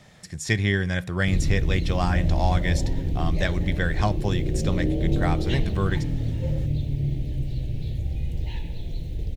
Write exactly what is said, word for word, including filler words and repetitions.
Could sit here, and then if the rains hit late July into August, um, that would be very helpful. You could still make a good crop. So I think the verdict